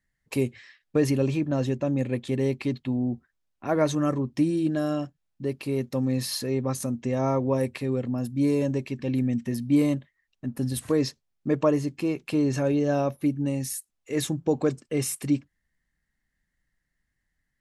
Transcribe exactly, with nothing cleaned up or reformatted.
que pues ir al gimnasio también requiere de que tú hagas una rutina, de que tomes eh, bastante agua, de que duermas bien, de que te alimentes bien. Entonces, pues me parece que, que esa vida fitness es un poco estricta